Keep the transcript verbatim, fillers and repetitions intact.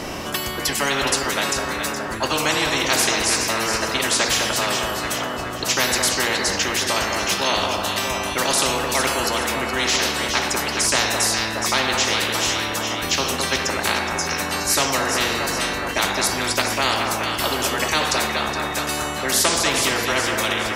but do very little to prevent it. Although many of the essays are at the intersection of the trans experience of Jewish thought and Jewish law, there are also articles on immigration, active consent, climate change, the Children's Victim Act. Some are in Baptist News dot com, others were in Out dot com. There's something here for everybody.